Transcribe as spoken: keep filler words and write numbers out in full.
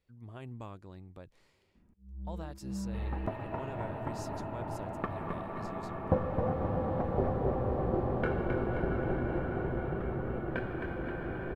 mind-boggling, but all that to say, one of our every six websites on the internet is using